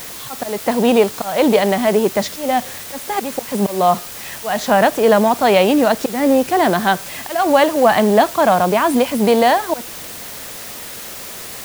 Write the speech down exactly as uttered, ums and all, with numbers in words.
للتهويل القائل بأن هذه التشكيلة تستهدف حزب الله، وأشارت إلى معطيين يؤكدان كلامها. الأول هو أن لا قرار بعزل حزب الله